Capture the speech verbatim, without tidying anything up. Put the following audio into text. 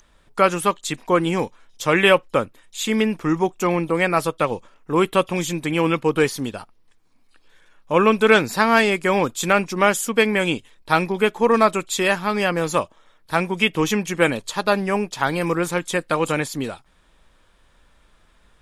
국가주석 집권 이후 전례 없던 시민 불복종 운동에 나섰다고 로이터 통신 등이 오늘 보도했습니다. 언론들은 상하이의 경우 지난 주말 수백 명이 당국의 코로나 조치에 항의하면서 당국이 도심 주변에 차단용 장애물을 설치했다고 전했습니다.